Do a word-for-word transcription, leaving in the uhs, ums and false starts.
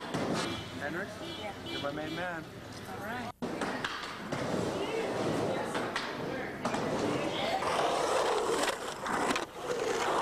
Hendricks? Yeah. You're my main man. All right.